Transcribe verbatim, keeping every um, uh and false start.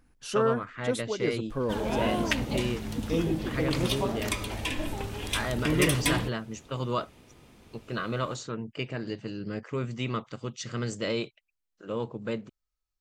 طالما حاجة شيء يعني حاجة موجودة يعني مقاديرها سهلة مش بتاخد وقت. ممكن أعملها أصلا الكيكة اللي في الميكرويف دي ما بتاخدش خمس دقايق، اللي هو كوباية